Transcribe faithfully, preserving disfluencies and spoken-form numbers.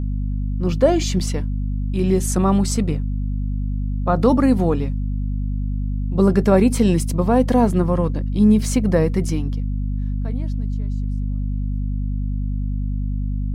Нуждающимся или самому себе? По доброй воле. Благотворительность бывает разного рода, и не всегда это деньги. Конечно, чаще всего...